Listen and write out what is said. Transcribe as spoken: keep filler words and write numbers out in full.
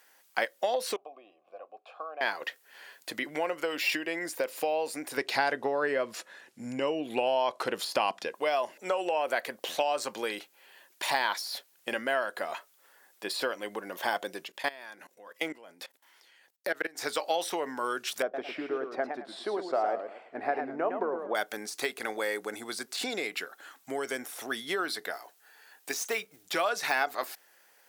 I also believe that it will turn out to be one of those shootings that falls into the category of no law could have stopped it. Well, no law that could plausibly pass in America. This certainly wouldn't have happened in Japan or England. Evidence has also emerged that the shooter attempted suicide and had a number of weapons taken away when he was a teenager, more than three years ago. The state does have a